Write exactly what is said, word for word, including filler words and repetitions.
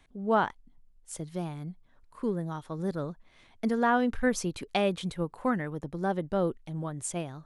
"What?" said Van, cooling off a little, and allowing Percy to edge into a corner with a beloved boat and one sail.